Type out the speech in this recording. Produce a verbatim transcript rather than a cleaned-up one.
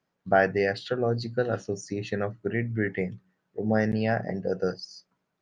by the Astrological Association of Great Britain, Romania and others.